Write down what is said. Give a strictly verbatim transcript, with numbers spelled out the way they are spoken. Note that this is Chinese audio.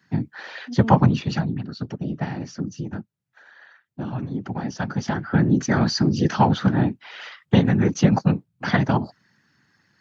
就包括你学校里面都是不可以带手机的。然后你不管上课下课，你只要手机掏出来被那个监控拍到，